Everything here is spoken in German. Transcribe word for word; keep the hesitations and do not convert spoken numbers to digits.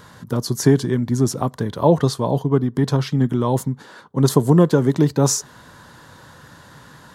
Dazu zählte eben dieses Update auch. Das war auch über die Beta-Schiene gelaufen. Und es verwundert ja wirklich, dass